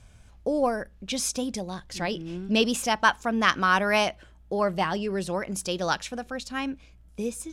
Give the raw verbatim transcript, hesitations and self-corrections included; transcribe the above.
or just stay deluxe, right? Mm-hmm. Maybe step up from that moderate or value resort and stay deluxe for the first time. This is